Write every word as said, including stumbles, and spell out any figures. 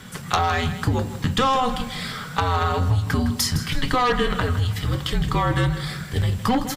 I go up with the dog, uh, we go to kindergarten, I leave him at kindergarten, then I go to